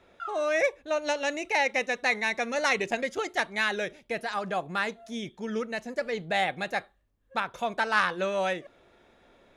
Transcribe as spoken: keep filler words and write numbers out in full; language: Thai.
โอ้ยแล้วแล้วนี่แกแกจะแต่งงานกันเมื่อไหร่เดี๋ยวฉันไปช่วยจัดงานเลยแกจะเอาดอกไม้กี่กุลุตนะฉันจะไปแบกมาจากปากคลองตลาดเลย